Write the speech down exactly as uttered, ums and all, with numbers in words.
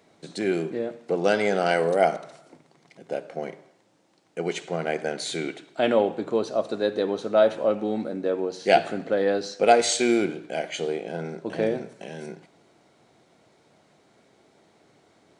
to do. Yeah. But Lenny and I were out at that point, at which point I then sued. I know, because after that there was a live album and there was yeah. different players. But I sued, actually, and, okay. and, and